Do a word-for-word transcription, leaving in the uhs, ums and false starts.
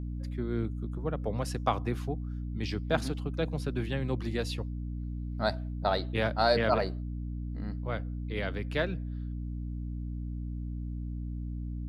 que que que voilà, pour moi, c'est par défaut, mais je perds ce Mmh. truc-là quand ça devient une obligation Ouais, pareil. et a Ah ouais, et avec pareil. Mmh. ouais et avec elle